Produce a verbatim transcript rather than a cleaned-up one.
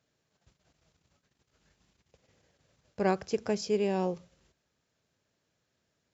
практика сериал